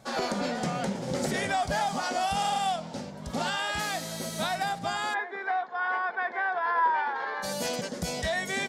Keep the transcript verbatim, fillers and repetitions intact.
Se não deu valor, vai, vai levar. Se não vai, vai levar. Quem me